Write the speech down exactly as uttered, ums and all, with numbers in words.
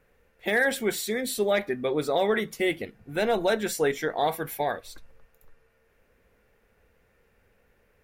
Harris was soon selected but was already taken. Then a legislature offered Forrest.